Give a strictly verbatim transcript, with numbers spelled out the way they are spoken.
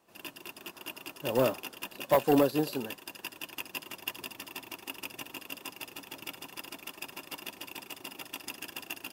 Oh wow, it's off almost instantly.